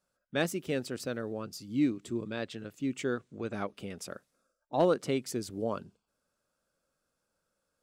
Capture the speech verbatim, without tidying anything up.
Massey Cancer Center wants you to imagine a future without cancer. All it takes is one.